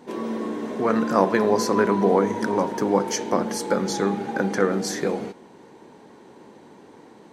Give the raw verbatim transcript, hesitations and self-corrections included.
When Alvin was a little boy, he loved to watch Bud Spencer and Terence Hill.